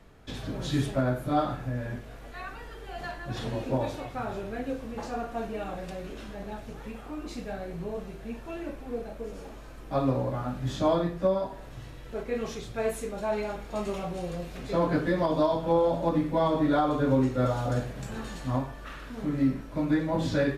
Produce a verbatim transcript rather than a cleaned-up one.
Si spezza e, e sono a posto. In questo caso è meglio cominciare a tagliare dai, dai lati piccoli, sì, dai bordi piccoli oppure da quello là? Allora, di solito... Perché non si spezzi magari quando lavoro? Diciamo che prima o dopo o di qua o di là lo devo liberare, no? Quindi con dei morsetti